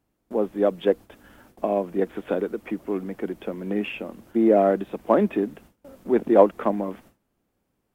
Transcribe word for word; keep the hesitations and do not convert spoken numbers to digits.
was the object of the exercise, that the people make a determination. We are disappointed with the outcome of